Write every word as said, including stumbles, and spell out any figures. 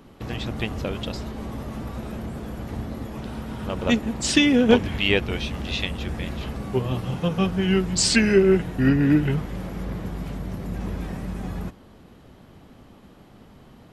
siedemdziesiąt pięć cały czas. Dobra, odbiję do osiemdziesiąt pięć.